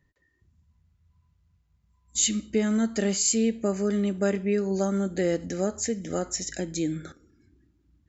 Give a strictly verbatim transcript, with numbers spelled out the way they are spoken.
чемпионат россии по вольной борьбе улан удэ двадцать двадцать один